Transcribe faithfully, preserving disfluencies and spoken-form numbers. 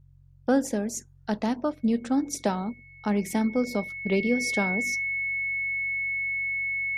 Pulsars, a type of neutron star, are examples of radio stars.